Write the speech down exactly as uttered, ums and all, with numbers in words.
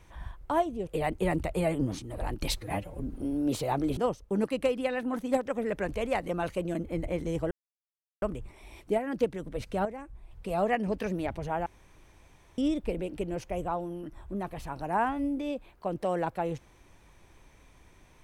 Ay, Dios, eran, eran, eran unos ignorantes, claro, miserables dos. Uno que caería a las morcillas, otro que se le plantearía de mal genio. En, en, en, le dijo el hombre, de ahora no te preocupes, que ahora, que ahora nosotros, mira, pues ahora ir, que, que nos caiga un, una casa grande, con toda la calle.